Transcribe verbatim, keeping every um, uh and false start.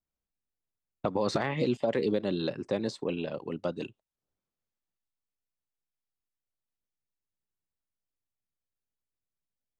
طب هو صحيح ايه الفرق بين ال- التنس وال- والبادل؟